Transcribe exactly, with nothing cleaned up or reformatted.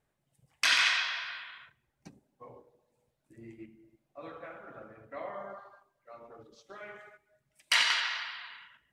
Oh, the other counters, I mean, guard, John throws a strike.